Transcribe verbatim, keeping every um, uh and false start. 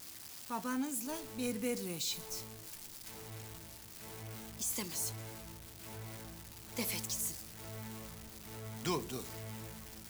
Babanızla Berber Reşit. İstemez. Defet gitsin. Dur, dur.